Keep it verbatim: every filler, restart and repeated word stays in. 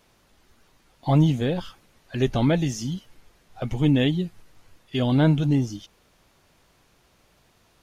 En hiver, elle est en Malaisie, à Brunei et en Indonésie.